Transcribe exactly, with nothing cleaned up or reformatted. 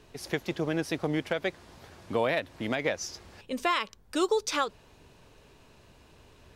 It's fifty-two minutes in commute traffic? Go ahead, be my guest. In fact, Google touts